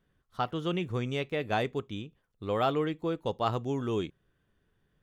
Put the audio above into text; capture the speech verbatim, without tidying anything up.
সাতোজনী ঘৈণীয়েকে গাইপতি লৰালৰিকৈ কপাহবোৰ লৈ